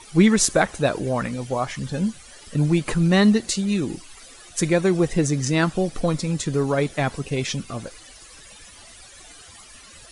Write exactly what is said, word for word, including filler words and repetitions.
We respect that warning of Washington, and we commend it to you, together with his example pointing to the right application of it.